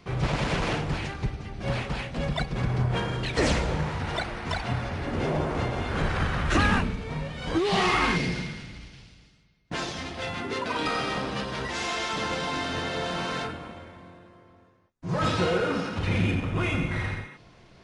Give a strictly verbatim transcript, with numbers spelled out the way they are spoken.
Versus Team Link.